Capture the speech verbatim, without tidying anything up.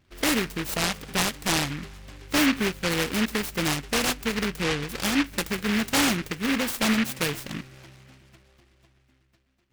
thirty percent dot com. Thank you for your interest in our productivity tools and for taking the time to view this demonstration.